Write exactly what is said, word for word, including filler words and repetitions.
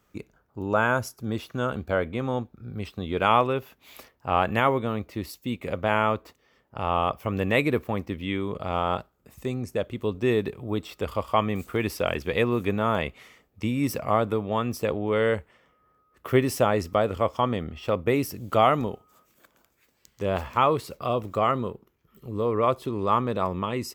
last Mishnah in Perek Gimel, Mishnah Yud Aleph. Uh, now we're going to speak about, uh, from the negative point of view, uh, things that people did which the Chachamim criticized. Ve'elu Ganai, these are the ones that were criticized by the Chachamim. Shall base Garmu, the house of Garmu. Lo Ratzu Lamed Al Mais